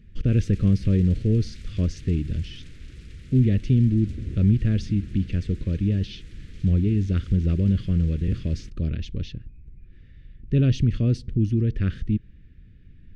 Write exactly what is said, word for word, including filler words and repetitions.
دختر سکانس های نخست خواسته ای داشت. او یتیم بود و می ترسید بی کس و کاریش مایه زخم زبان خانواده خواستگارش باشد. دلش می خواست حضور تختی